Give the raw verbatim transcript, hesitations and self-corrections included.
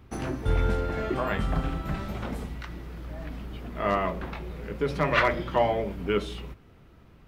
All right. Uh, at this time, I'd like to call this